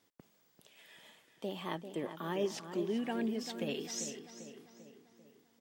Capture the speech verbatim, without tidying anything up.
They have their eyes glued on his face.